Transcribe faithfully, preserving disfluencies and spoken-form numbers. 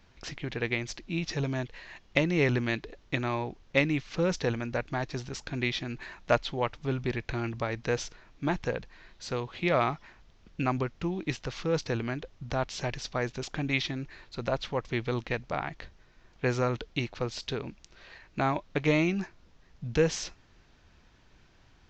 executed against each element, any element, you know, any first element that matches this condition, that's what will be returned by this method. So here number two is the first element that satisfies this condition, so that's what we will get back. Result equals two. Now again, this